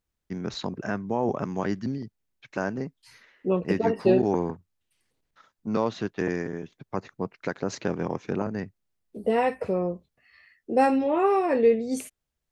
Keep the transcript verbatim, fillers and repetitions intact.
il me semble, un mois ou un mois et demi, toute l'année. Donc, c'est Et pas du le seul. coup, euh, non, c'était c'était pratiquement toute la classe qui avait refait l'année. D'accord. Bah moi, le lycée.